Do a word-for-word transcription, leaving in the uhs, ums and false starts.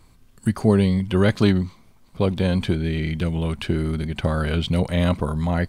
recording directly plugged into the double oh two, the guitar is, no amp or mic